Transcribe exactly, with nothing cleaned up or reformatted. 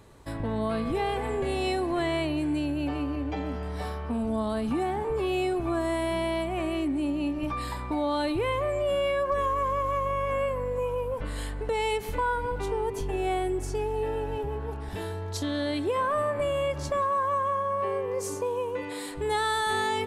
我愿意为你，我愿意为你，我愿意为你被放逐天际。只要你真心，那爱